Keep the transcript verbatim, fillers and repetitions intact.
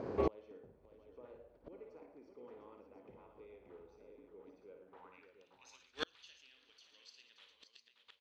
Pleasure. Pleasure. But what exactly is going on at that cafe of yours that you're going to every morning? Is it worth checking out what's roasting in the